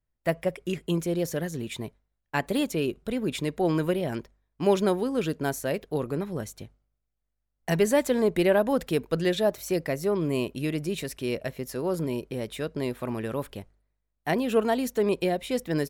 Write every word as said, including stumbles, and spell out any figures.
так как их интересы различны, а третий, привычный полный вариант, можно выложить на сайт органа власти. Обязательной переработке подлежат все казенные, юридические, официозные и отчетные формулировки. Они журналистами и общественностью